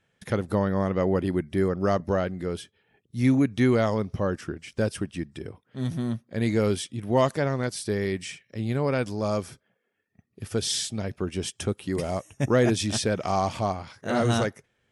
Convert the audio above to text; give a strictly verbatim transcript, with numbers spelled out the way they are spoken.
kind of going on about what he would do. And Rob Brydon goes, you would do Alan Partridge. That's what you'd do. Mm-hmm. And he goes, you'd walk out on that stage, and you know what I'd love? If a sniper just took you out, right as you said, aha. And uh-huh. I was like,